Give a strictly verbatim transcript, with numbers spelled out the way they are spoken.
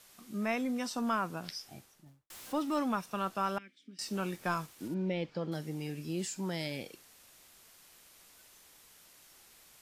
μέλη μιας ομάδας. Έτσι, ναι. Πώς μπορούμε αυτό να το αλλάξουμε συνολικά? Με το να δημιουργήσουμε